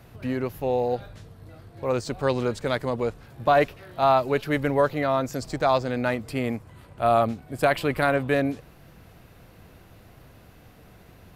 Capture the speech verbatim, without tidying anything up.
beautiful, what other superlatives can I come up with? Bike, uh, which we've been working on since two thousand nineteen. Um, it's actually kind of been